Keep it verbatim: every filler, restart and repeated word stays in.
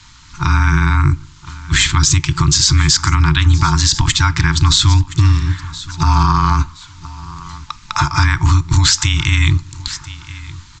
A už vlastně ke konci se mi skoro na denní bázi spouštěla krev z nosu. Mm. A, a, a je hustý i